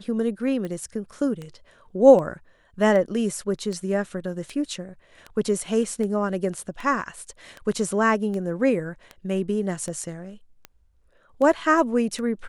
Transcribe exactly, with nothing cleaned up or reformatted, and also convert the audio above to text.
human agreement is concluded, war, that at least which is the effort of the future, which is hastening on against the past, which is lagging in the rear, may be necessary. What have we to reproach